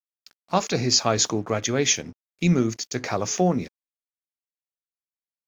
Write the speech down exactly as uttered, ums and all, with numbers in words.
After his high school graduation, he moved to California.